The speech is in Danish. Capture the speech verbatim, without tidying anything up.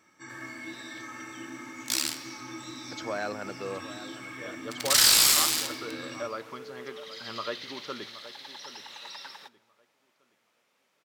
Jeg tror, Al han er bedre. Ja, jeg tror også, at altså, Al Quincy, han, kan, han er rigtig god til at ligge.